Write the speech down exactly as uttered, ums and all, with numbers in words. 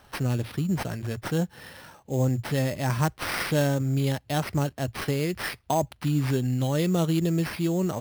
internationale Friedenseinsätze. Und äh, er hat äh, mir erstmal erzählt, ob diese neue Marinemission